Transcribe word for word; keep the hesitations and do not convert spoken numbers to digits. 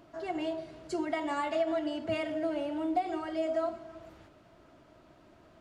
వాక్యమే చూడనాడేమో నీ పేరును ఏముండెనో లేదో